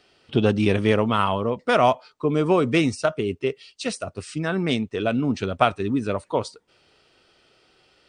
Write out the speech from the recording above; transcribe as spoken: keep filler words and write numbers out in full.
da dire, vero Mauro? Però come voi ben sapete c'è stato finalmente l'annuncio da parte di Wizard of Coast